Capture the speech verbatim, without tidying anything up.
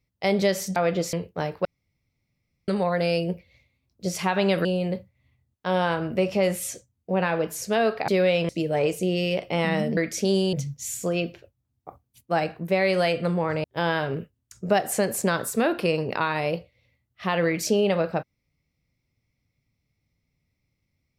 And just, I would just like wake up in the morning, just having a routine. Um, because when I would smoke, I was doing be lazy and routine, sleep like very late in the morning. Um, but since not smoking, I had a routine. I woke up